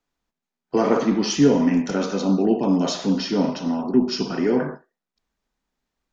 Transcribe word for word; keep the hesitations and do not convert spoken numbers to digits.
La retribució mentre es desenvolupen les funcions en el grup superior